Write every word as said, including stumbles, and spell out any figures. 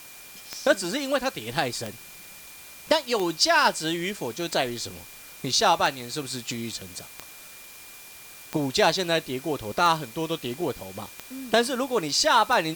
那只是因为它跌太深。但有价值与否就在于什么？你下半年是不是继续成长？股价现在跌过头，大家很多都跌过头嘛。嗯、但是如果你下半年